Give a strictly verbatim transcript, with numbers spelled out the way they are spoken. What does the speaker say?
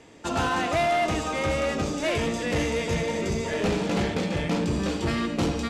My head is getting hazy.